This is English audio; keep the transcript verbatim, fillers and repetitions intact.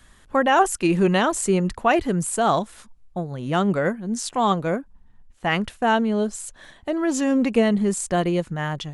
Twardowski, who now seemed quite himself, only younger and stronger, thanked Famulus and resumed again his study of magic.